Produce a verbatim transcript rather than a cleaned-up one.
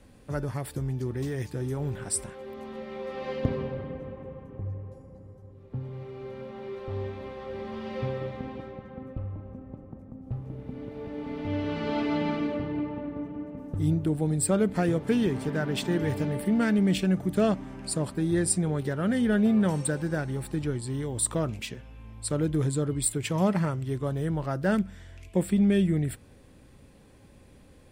نود و هفتمین دوره اهدای اون هستم. این دومین سال پیاپیه که در رشته بهترین فیلم انیمیشن کوتاه ساخته سینماگران ایرانی نامزد دریافت جایزه اسکار میشه. سال دو هزار و بیست و چهار هم یگانه مقدم با فیلم یونیف